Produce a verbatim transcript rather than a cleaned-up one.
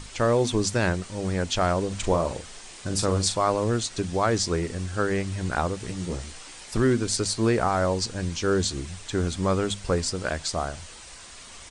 Charles was then only a child of twelve, and so his followers did wisely in hurrying him out of England, through the Scilly Isles and Jersey, to his mother's place of exile.